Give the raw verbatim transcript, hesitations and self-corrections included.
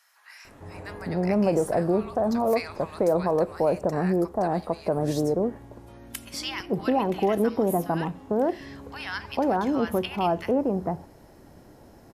Még nem vagyok, nem vagyok egészen halott, csak fél halott voltam a héten, elkaptam egy vírust. És ilyenkor, és ilyenkor mit érezem a szőt? Olyan, minthogyha az érintett